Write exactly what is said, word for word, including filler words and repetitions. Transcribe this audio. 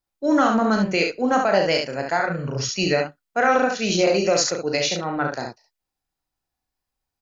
Un home manté una paradeta de carn rostida per al refrigeri dels que acudeixen al mercat.